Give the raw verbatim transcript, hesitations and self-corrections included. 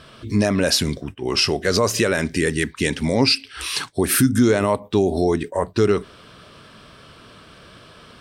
nem leszünk utolsók. Ez azt jelenti egyébként most, hogy függően attól, hogy a török